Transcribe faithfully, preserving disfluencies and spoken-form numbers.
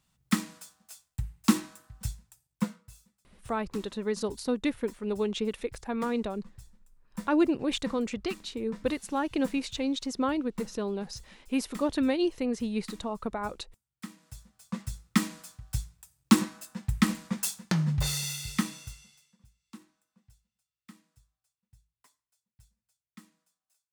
Frightened at a result so different from the one she had fixed her mind on. I wouldn't wish to contradict you, but it's like enough he's changed his mind with this illness. He's forgotten many things he used to talk about.